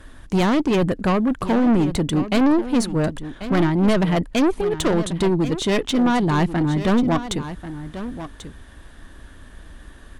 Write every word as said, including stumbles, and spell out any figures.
The idea that God would call me to do any of His work when I never had anything at all to do with the church in my life and I don't want to.